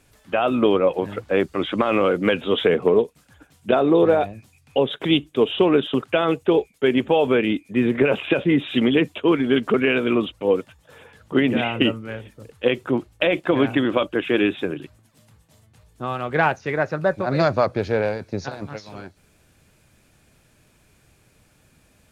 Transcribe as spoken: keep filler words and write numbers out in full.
Da allora, eh. il prossimo anno è mezzo secolo, da allora eh. ho scritto solo e soltanto per i poveri disgraziatissimi lettori del Corriere dello Sport. Quindi Grande, ecco, ecco perché mi fa piacere essere lì. No, no, grazie, grazie Alberto. A me fa piacere averti sempre ah, come